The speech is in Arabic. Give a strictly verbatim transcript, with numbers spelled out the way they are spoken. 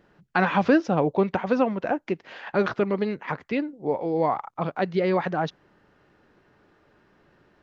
انا حافظها وكنت حافظها ومتاكد. اجي اختار ما بين حاجتين و- وادي اي واحده.